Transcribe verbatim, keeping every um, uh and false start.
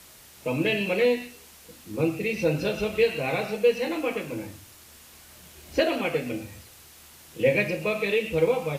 તમને મને મંત્રી, સંસદ સભ્ય, ધારાસભ્ય શેના માટે બનાવે? શેના માટે બનાવે? લેખા જબ્બા પહેરીને ફરવા